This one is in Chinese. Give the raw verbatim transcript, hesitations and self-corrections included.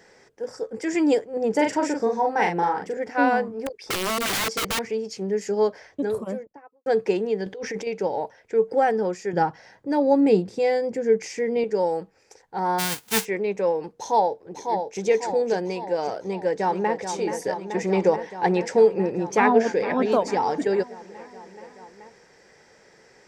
很就是你你在超市很好买嘛，就是它嗯，又便宜，而且当时疫情的时候能就一囤。是大部分给你的都是这种就是罐头式的。那我每天就是吃那种，呃，就是那种泡就是直接冲的那个那个叫 mac cheese，就是那种啊，你冲你你加啊，我个水，然后一我懂。搅就有